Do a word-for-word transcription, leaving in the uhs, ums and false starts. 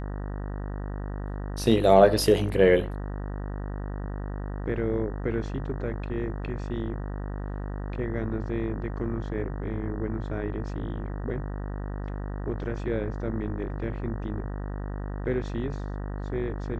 Sí, la verdad que sí es increíble. Pero, pero sí, total que, que sí, que ganas de, de conocer eh, Buenos Aires y bueno, otras ciudades también de, de Argentina. Pero sí, es, se- sería